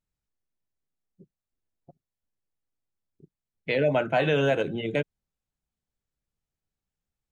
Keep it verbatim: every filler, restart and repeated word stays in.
Kiểu là mình phải đưa ra được nhiều cái.